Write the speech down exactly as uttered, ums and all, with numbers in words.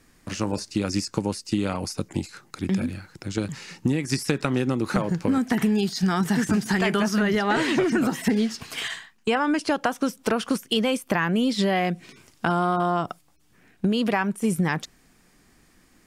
maržovosti a ziskovosti a ostatných kritériách. Mm. Takže neexistuje tam jednoduchá odpoveď. No tak nič, no, tak som sa nedozvedela. Zase nič. Ja mám ešte otázku trošku z inej strany, že uh, my v rámci značky